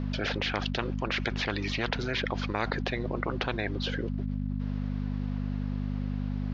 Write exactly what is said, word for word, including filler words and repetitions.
Wirtschaftswissenschaften und spezialisierte sich auf Marketing und Unternehmensführung.